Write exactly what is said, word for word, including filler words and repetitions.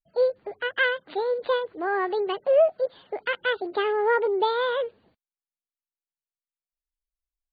Ooh, ooh, ah, ah, xin chào mùa bình vàng. Ooh, ooh, ah, ah, xin chào mùa bình vàng.